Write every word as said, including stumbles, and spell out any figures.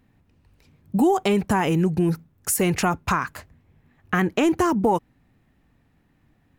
Go enter Enugu Central Park and enter bus